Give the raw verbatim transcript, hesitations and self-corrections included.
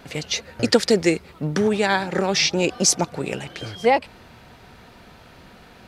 I to wtedy buja, rośnie i smakuje lepiej. Jak